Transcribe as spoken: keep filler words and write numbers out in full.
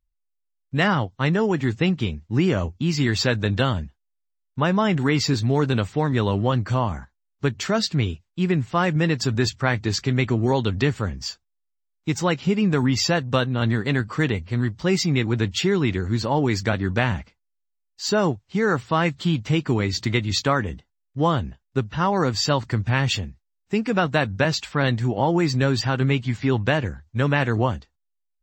Now, I know what you're thinking, Leo, easier said than done. My mind races more than a Formula One car. But trust me, even five minutes of this practice can make a world of difference. It's like hitting the reset button on your inner critic and replacing it with a cheerleader who's always got your back. So, here are five key takeaways to get you started. one. The power of self-compassion. Think about that best friend who always knows how to make you feel better, no matter what.